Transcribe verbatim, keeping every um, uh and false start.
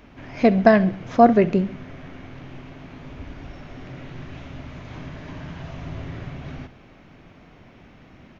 Headband for wedding.